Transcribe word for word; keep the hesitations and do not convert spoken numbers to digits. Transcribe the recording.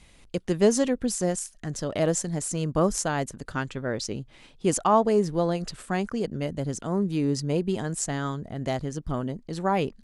If the visitor persists until Edison has seen both sides of the controversy, he is always willing to frankly admit that his own views may be unsound and that his opponent is right.